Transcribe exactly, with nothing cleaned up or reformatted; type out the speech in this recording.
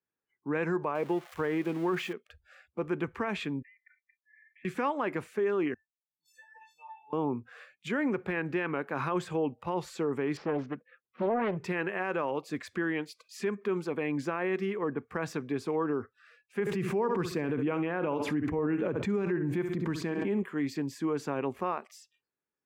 read her Bible, prayed, and worshiped. But the depression, she felt like a failure. Alone. During the pandemic, a household pulse survey says that four in ten adults experienced symptoms of anxiety or depressive disorder. fifty-four percent of young adults reported a two hundred fifty percent increase in suicidal thoughts.